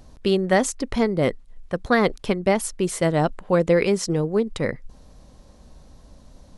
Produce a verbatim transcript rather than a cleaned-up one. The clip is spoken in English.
Being thus dependent, the plant can best be set up where there is no winter.